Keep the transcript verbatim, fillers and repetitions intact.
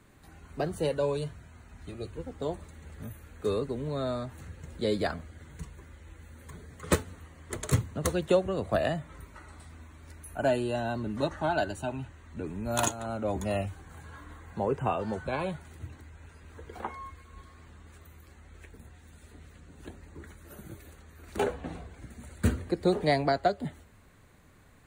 Bánh xe đôi, chịu lực rất là tốt. Cửa cũng uh, dày dặn. Nó có cái chốt rất là khỏe. Ở đây uh, mình bóp khóa lại là xong. Đựng uh, đồ nghề. Mỗi thợ một cái. Kích thước ngang ba tấc.